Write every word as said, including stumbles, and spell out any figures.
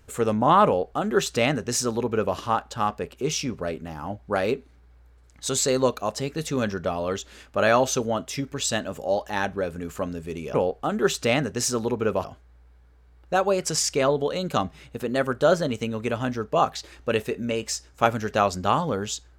for the model, understand that this is a little bit of a hot topic issue right now, right? So say, look, I'll take the two hundred dollars, but I also want two percent of all ad revenue from the video. Understand that this is a little bit of a... That way it's a scalable income. If it never does anything, you'll get one hundred bucks. But if it makes five hundred thousand dollars,